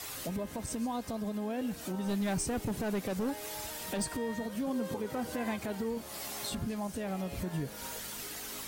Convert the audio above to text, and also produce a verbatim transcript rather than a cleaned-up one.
on doit forcément attendre Noël ou les anniversaires pour faire des cadeaux. Est-ce qu'aujourd'hui on ne pourrait pas faire un cadeau supplémentaire à notre Dieu ?